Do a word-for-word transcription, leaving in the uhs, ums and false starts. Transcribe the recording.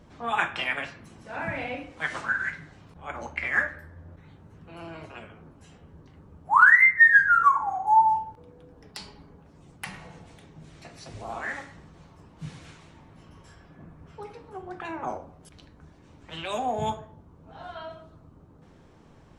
Oh, damn it. Sorry. I don't care. Mm-hmm. Take some water. What the hell? Hello?